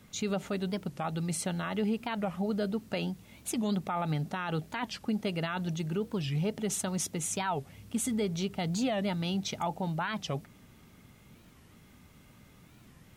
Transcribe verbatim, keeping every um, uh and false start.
A iniciativa foi do deputado missionário Ricardo Arruda do P E M. Segundo o parlamentar, o tático integrado de grupos de repressão especial que se dedica diariamente ao combate ao